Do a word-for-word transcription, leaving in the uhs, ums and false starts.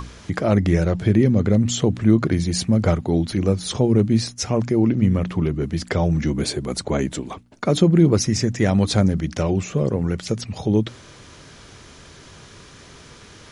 კარგი არაფერია, მაგრამ მსოფლიო კრიზისმა გარკვეულწილად ცხოვრების ცალკეული მიმართულებების გაუმჯობესებაც გვაიძულა. კაცობრიობას ისეთი ამოცანები დაუსვა, რომლებსაც მხოლოდ